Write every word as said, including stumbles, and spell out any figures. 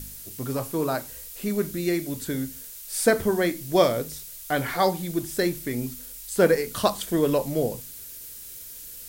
because I feel like he would be able to separate words and how he would say things so that it cuts through a lot more.